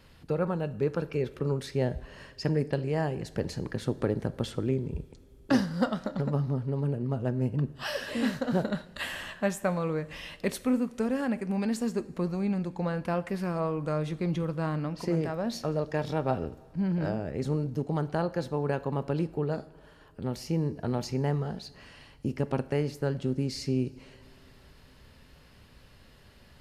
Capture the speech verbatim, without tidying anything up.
D'hora m'ha anat bé perquè es pronuncia, sembla italià i es pensen que sóc parent del Pasolini. No, no m'ha anat malament. Està molt bé. Ets productora, en aquest moment estàs produint un documental que és el de Joaquim Jordà, no? Em comentaves? Sí, el del cas Raval. Uh-huh. uh, és un documental que es veurà com a pel·lícula en els, cin en els cinemes i que parteix del judici